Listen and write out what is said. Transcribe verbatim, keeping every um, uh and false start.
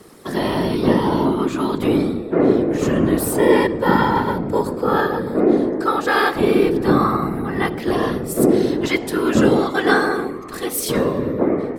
Réa aujourd'hui, je ne sais pas pourquoi. Quand j'arrive dans la classe, j'ai toujours l'impression